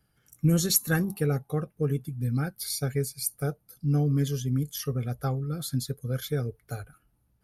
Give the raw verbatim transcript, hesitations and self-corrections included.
No és estrany que l'acord polític de maig s'hagués estat nou mesos i mig sobre la taula sense poder-se adoptar.